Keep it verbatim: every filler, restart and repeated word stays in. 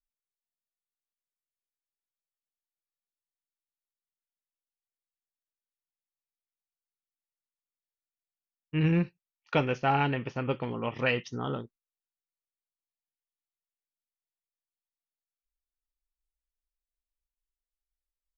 Ujú. Cuando estaban empezando como los rapes, ¿no? Lo-